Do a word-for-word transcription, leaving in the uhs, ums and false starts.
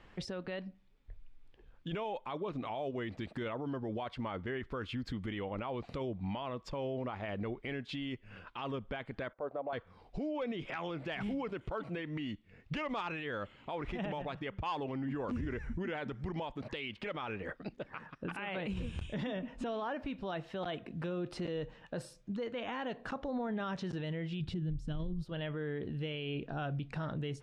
You're so good. You know, I wasn't always this good. I remember watching my very first YouTube video and I was so monotone. I had no energy. I look back at that person. I'm like, who in the hell is that? Who is impersonating me? Get him out of there. I would have kicked him off like the Apollo in New York. We would have, we would have had to boot him off the stage. Get him out of there. That's so I, so a lot of people, I feel like, go to, a, they, they add a couple more notches of energy to themselves whenever they uh, become, they